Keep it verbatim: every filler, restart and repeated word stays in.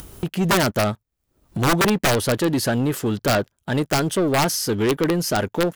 कितें आतां? मोगरीं पावसाच्या दिसांनी फुलतात आनी तांचो वास सगळेकडेन सारको